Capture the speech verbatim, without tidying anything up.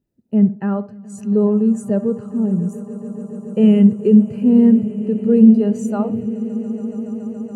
and out slowly several times, and intend to bring yourself